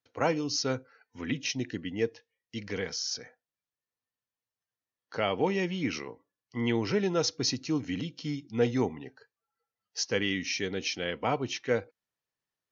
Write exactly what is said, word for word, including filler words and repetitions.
отправился в личный кабинет Игрессы. Кого я вижу? Неужели нас посетил великий наемник? Стареющая ночная бабочка